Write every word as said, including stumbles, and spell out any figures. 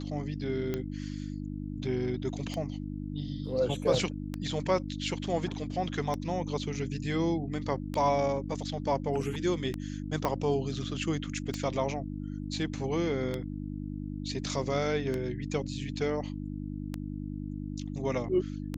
trop envie de, de, de comprendre. Ils ouais, n'ont pas, sur, pas surtout envie de comprendre que maintenant, grâce aux jeux vidéo, ou même pas, pas, pas forcément par rapport aux jeux vidéo, mais même par rapport aux réseaux sociaux et tout, tu peux te faire de l'argent. Tu sais, pour eux, euh, c'est travail, euh, huit heures dix-huit heures. Voilà.